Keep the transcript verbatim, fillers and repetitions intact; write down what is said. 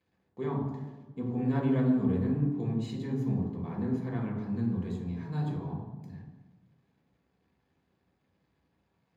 고요. 이 봄날이라는 노래는 봄 시즌송으로도 많은 사랑을 받는 노래 중에 하나죠. 네.